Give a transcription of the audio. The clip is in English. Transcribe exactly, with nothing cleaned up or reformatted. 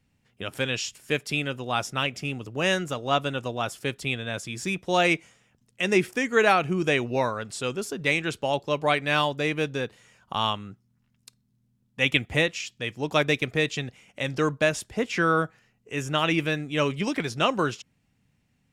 You know, finished fifteen of the last nineteen with wins, eleven of the last fifteen in S E C play, and they figured out who they were. And so this is a dangerous ball club right now, David, that um, they can pitch. They've looked like they can pitch, and and their best pitcher is not even, you know, you look at his numbers,